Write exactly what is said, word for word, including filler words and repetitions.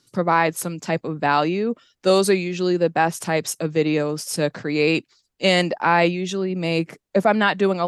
provide some type of value, those are usually the best types of videos to create. And I usually make, if I'm not doing a